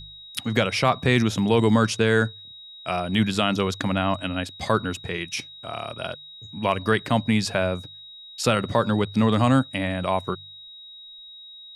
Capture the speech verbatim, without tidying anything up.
We've got a shop page with some logo merch there. Uh, new designs always coming out, and a nice partners page uh, that a lot of great companies have decided to partner with the Northern Hunter and offer